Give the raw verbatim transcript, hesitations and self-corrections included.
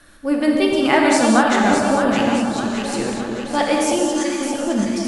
We've been thinking ever so much about going, but it seems as if we couldn't.